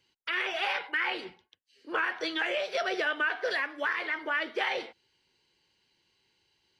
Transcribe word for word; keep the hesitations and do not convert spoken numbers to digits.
Ai ép mày? Mệt thì nghỉ chứ bây giờ mệt cứ làm hoài làm hoài chi?